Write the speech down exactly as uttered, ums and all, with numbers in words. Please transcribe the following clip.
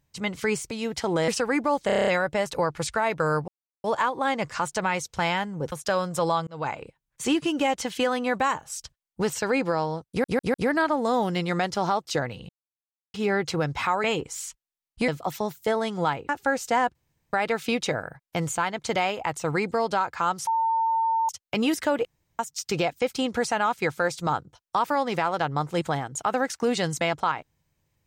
free for you to live. Your Cerebral therapist or prescriber will outline a customized plan with milestones along the way, so you can get to feeling your best. With Cerebral, you're, you're, you're not alone in your mental health journey. Here to empower you to live a fulfilling life. That first step, brighter future. And sign up today at Cerebral dot com and use code to get fifteen percent off your first month. Offer only valid on monthly plans. Other exclusions may apply.